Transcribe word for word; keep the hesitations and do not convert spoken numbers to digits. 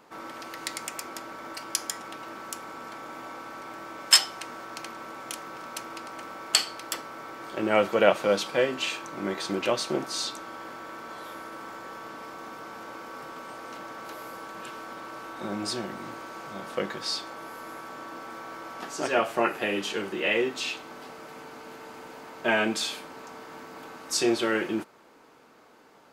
And now we've got our first page. We'll make some adjustments. And zoom, uh, focus. This is okay. Our front page of The Age. And it seems we're in